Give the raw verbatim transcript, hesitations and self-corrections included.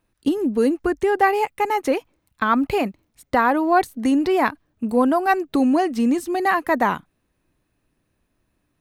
ᱤᱧ ᱵᱟᱹᱧ ᱯᱟᱹᱛᱭᱟᱹᱣ ᱫᱟᱲᱮᱭᱟᱜ ᱠᱟᱱᱟ ᱡᱮ ᱟᱢ ᱴᱷᱮᱱ ᱥᱴᱟᱨ ᱳᱣᱟᱨᱥ ᱫᱤᱱ ᱨᱮᱭᱟᱜ ᱜᱚᱱᱚᱝᱼᱟᱱ ᱛᱩᱢᱟᱹᱞ ᱡᱤᱱᱤᱥ ᱢᱮᱱᱟᱜ ᱟᱠᱟᱫᱟ ᱾